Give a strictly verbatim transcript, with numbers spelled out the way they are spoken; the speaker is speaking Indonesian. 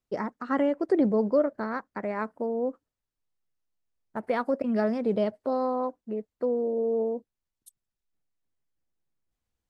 Di a- areaku tuh di Bogor, Kak, area aku. Tapi aku tinggalnya di Depok gitu.